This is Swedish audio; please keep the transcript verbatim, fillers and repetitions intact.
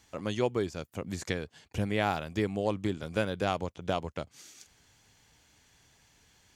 Man jobbar ju så här, vi ska premiären, det är målbilden, den är där borta, där borta.